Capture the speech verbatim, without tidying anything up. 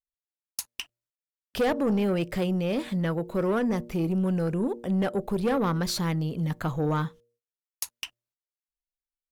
Kiambu nĩ ũĩkaine na gũkorwo na tĩri mũnoru na ũkũria wa macani na kahũa.